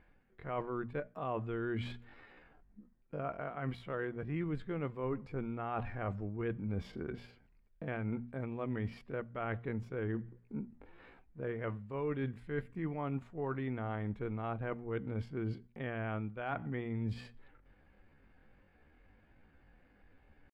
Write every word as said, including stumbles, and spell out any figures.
cover to others. Uh, I'm sorry, that he was going to vote to not have witnesses. And, and let me step back and say, they have voted fifty-one forty-nine to not have witnesses, and that means